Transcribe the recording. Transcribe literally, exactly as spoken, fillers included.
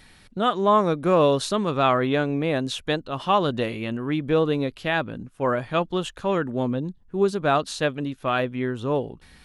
Not long ago, some of our young men spent a holiday in rebuilding a cabin for a helpless colored woman who was about seventy-five years old.